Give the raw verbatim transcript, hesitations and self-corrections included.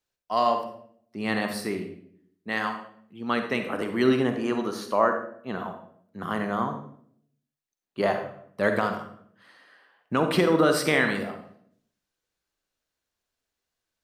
of the N F C. Now, you might think, are they really going to be able to start, you know, nine and oh? Yeah, they're gonna. No Kittle does scare me, though.